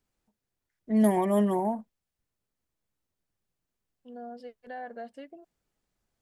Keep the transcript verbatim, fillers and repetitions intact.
No, no, no. No sé, la verdad estoy como